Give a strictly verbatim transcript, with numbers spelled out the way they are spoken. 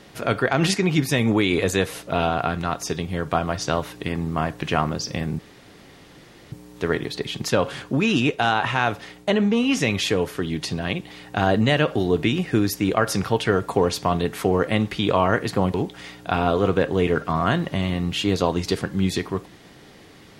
I'm just going to keep saying we as if uh, I'm not sitting here by myself in my pajamas in the radio station. So we uh, have an amazing show for you tonight. Uh, Neda Ulaby, who's the arts and culture correspondent for N P R, is going to uh, a little bit later on, and she has all these different music recordings